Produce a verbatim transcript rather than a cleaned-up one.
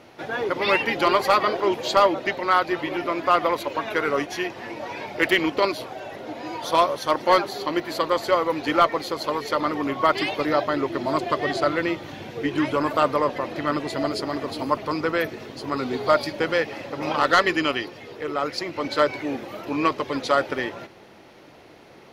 जनसाधारण उत्साह उद्दीपना आज विजु जनता दल सपक्ष रही। एटी नूतन सरपंच समिति सदस्य एवं जिला परिषद सदस्य मानक निर्वाचित करने लोके मनस्थ कर सारे। विजु जनता दल प्रार्थी मानक से समर्थन देवे से निर्वाचित हेबे एवं आगामी दिन में लालसिंह पंचायत को उन्नत पंचायत रे